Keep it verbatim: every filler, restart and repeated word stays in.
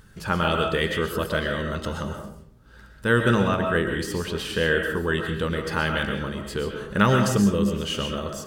time out of the day to reflect on your own mental health. There have been a lot of great resources shared for where you can donate time and or money to, and I'll link some of those in the show notes.